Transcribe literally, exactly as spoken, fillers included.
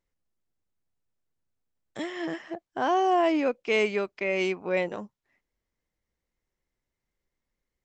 Ay, okey, okey, bueno.